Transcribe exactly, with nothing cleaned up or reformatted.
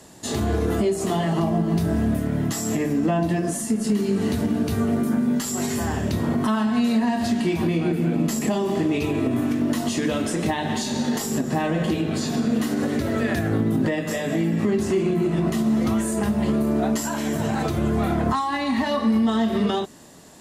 It's my home in London City. I have to keep me company. Two dogs, a cat, a parakeet. They're very pretty. I help my mother.